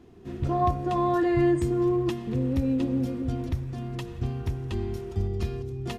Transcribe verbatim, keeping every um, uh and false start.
Quand on les oublie,